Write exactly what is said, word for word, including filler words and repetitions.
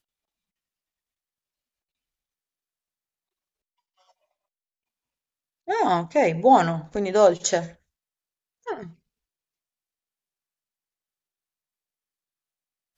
Ah, ok, buono, quindi dolce. Ah,